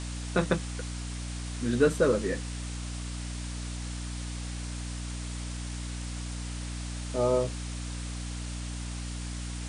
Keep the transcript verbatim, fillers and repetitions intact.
مش ده السبب يعني. اه